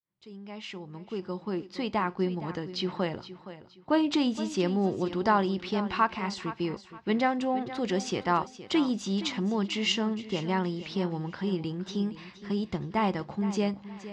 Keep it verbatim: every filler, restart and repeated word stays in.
这应该是我们贵格会最大规模的聚会了。关于这一集节目，我读到了一篇 podcast review， 文章中作者写道，这一集沉默之声点亮了一片我们可以聆听、可以等待的空间。